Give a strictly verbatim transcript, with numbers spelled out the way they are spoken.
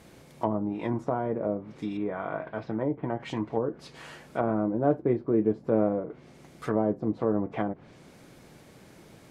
on the inside of the uh, S M A connection ports, um, and that's basically just to provide some sort of mechanical